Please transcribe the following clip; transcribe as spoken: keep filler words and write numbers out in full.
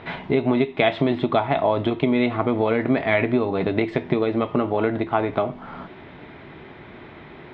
एक मुझे कैश मिल चुका है और जो कि मेरे यहाँ पे वॉलेट में ऐड भी हो गई। तो देख सकते हो गाइस, मैं अपना वॉलेट दिखा देता हूँ।